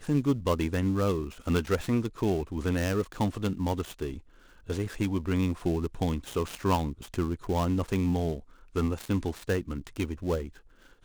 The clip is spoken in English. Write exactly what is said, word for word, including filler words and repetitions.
Captain Goodbody then rose, and addressing the court with an air of confident modesty, as if he were bringing forward a point so strong as to require nothing more than the simple statement to give it weight,